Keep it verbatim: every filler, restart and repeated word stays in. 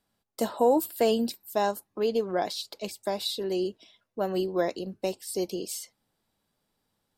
The whole thing felt really rushed, especially when we were in big cities.